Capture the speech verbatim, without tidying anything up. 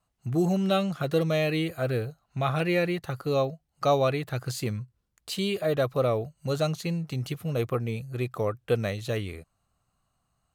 बुहुमनां, हादोरमायारि आरो माहारियारि थाखोआव गावारि थाखोसिम थि आयदाफोराव मोजांसिन दिन्थिफुंनायफोरनि रिकॉर्ड दोन्नाय जायो।